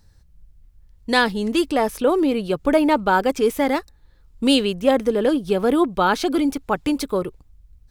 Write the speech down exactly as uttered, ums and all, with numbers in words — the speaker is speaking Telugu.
నా హిందీ క్లాస్లో మీరు ఎప్పుడైనా బాగా చేశారా? మీ విద్యార్థులలో ఎవరూ భాష గురించి పట్టించుకోరు.